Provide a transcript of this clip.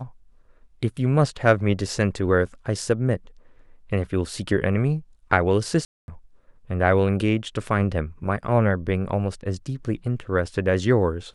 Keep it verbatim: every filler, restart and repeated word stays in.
If you must have me descend to earth, I submit, and if you will seek your enemy, I will assist you, and I will engage to find him, my honor being almost as deeply interested as yours.